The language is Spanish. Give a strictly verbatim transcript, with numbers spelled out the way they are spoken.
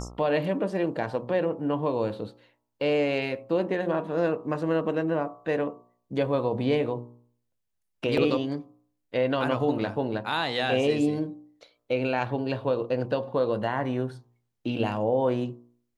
Por ejemplo, sería un caso, pero no juego esos. Eh, tú entiendes más, más o menos por dónde va, pero yo juego Viego, Diego top. Kane, eh, no, Ah, no, no, jungla, jungla. jungla. Ah, ya, sí, sí. Kane, en la jungla juego, en top juego Darius y la Oi.